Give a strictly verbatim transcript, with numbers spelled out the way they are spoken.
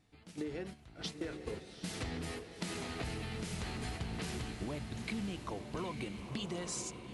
Lehen asteartez. Webguneko blogen bidez